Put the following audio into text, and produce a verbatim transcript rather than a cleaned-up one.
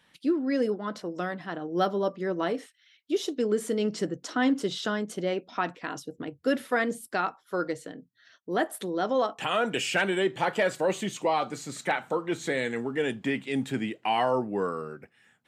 If you really want to learn how to level up your life, you should be listening to the Time to Shine Today podcast with my good friend, Scott Ferguson. Let's level up. Time to Shine Today podcast, Varsity Squad. This is Scott Ferguson, and we're going to dig into the R word.